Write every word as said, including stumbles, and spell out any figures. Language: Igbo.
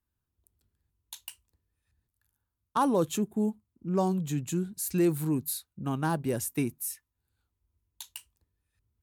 Alochukwu Long Juju Slave Route nọ n'Abia Steeti.